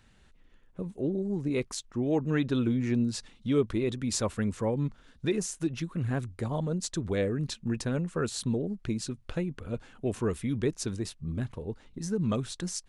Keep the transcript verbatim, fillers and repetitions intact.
Of all the extraordinary delusions you appear to be suffering from, this that you can have garments to wear in return for a small piece of paper or for a few bits of this metal is the most astounding.